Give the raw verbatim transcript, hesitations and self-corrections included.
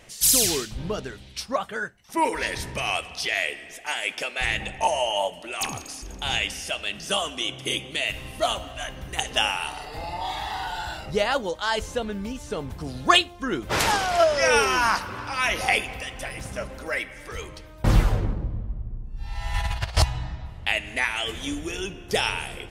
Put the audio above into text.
Sword, mother trucker! Foolish Bob Jens, I command all blocks. I summon zombie pigmen from the nether. Yeah, well, I summon me some grapefruit. Oh! Ah, I hate the taste of grapefruit. And now you will die.